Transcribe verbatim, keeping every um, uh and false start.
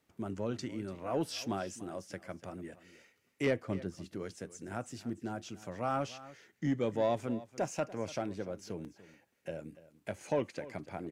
Man wollte ihn rausschmeißen aus der Kampagne. Er konnte sich durchsetzen. Er hat sich mit Nigel Farage überworfen. Das hat wahrscheinlich aber zum ähm, Erfolg der Kampagne